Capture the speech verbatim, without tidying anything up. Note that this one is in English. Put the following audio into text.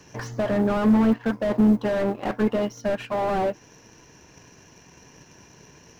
that are normally forbidden during everyday social life.